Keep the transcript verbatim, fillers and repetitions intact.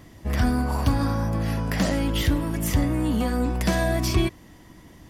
桃花开出怎样的季